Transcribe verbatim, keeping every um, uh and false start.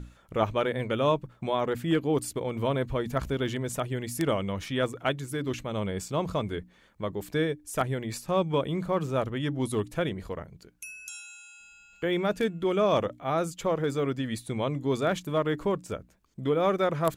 رهبر انقلاب معرفی قدس به عنوان پایتخت رژیم صهیونیستی را ناشی از عجز دشمنان اسلام خوانده و گفته صهیونیست‌ها با این کار ضربه بزرگتری می‌خورند. قیمت دلار از چهار هزار و دویست تومان گذشت و رکورد زد. دلار در هفت